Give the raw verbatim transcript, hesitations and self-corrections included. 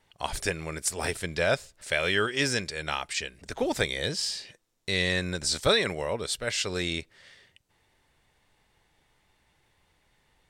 Often when it's life and death, failure isn't an option. The cool thing is, in the civilian world, especially